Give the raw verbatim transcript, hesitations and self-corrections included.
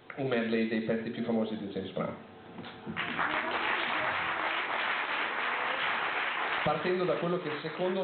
un medley dei pezzi più famosi di James Brown. Partendo da quello che secondo